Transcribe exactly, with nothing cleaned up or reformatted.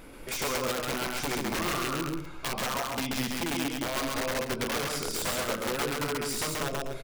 so that I can actually learn about B G P on all of the devices. So I have a very, very simple